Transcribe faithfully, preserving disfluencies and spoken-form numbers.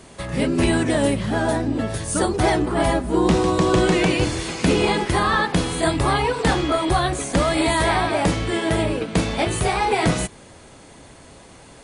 thêm yêu đời hơn, sống thêm khoe vui. Khi em khát rằng khoái hướng number one, rồi em sẽ đẹp tươi, em sẽ đẹp.